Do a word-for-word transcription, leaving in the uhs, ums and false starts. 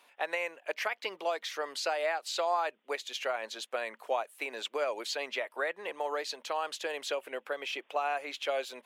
And then attracting blokes from, say, outside West Australians has been quite thin as well. We've seen Jack Redden in more recent times turn himself into a premiership player. He's chosen